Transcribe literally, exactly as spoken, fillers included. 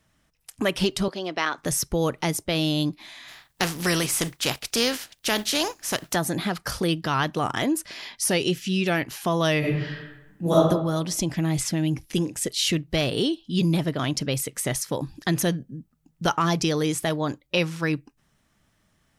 they keep talking about the sport as being a really subjective judging, so it doesn't have clear guidelines. So if you don't follow what the world of synchronized swimming thinks it should be, you're never going to be successful. And so the ideal is they want every